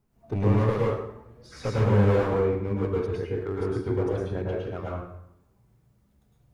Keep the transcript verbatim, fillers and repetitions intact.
The Norfolk Southern Railway movement district goes through the western edge of town.